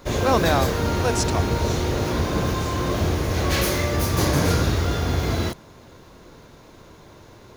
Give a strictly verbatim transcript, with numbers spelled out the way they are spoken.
Well now, let's talk.